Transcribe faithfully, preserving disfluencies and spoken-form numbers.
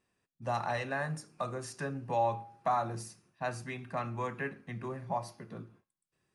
The island's Augustin Bog Palace has been converted into a hospital.